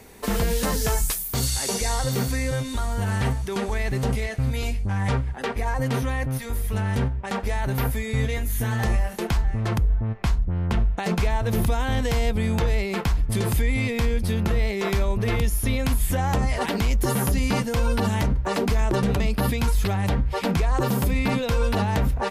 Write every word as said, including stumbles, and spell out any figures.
I got a feel in my life, the way that get me high. I gotta try to fly, I gotta feel inside. I gotta find every way to feel today, all this inside. I need to see the light, I gotta make things right. Gotta feel alive.